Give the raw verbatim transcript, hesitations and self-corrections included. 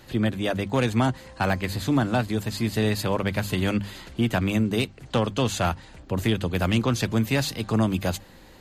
primer día de Cuaresma, a la que se suman las diócesis de Segorbe, Castellón y también de Tortosa. Por cierto, que también consecuencias económicas.